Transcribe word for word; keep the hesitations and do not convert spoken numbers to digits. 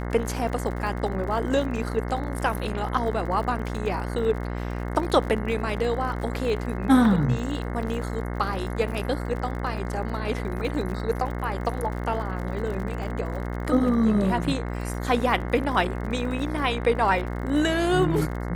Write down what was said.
เป็นแชร์ประสบการณ์ตรงเลยว่าเรื่องนี้คือต้องจำเองแล้วเอาแบบว่าบางทีอ่ะคือต้องจดเป็น reminder ว่าโอเคถึงวันนี้วันนี้คือไปยังไงก็คือต้องไปจะไม่ถึงไม่ถึงคือต้องไปต้องล็อกตารางไว้เลยไม่งั้นเดี๋ยวก็เหมือนอย่างเงี้ยพี่ขยันไปหน่อยมีวินัยไปหน่อยลืม